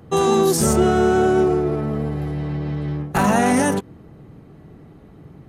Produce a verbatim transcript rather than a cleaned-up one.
slow. I had